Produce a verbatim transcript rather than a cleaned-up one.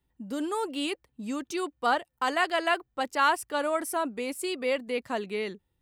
दुनू गीत यूट्यूब पर अलग अलग पचास करोड़सँ बेसी बेर देखल गेल।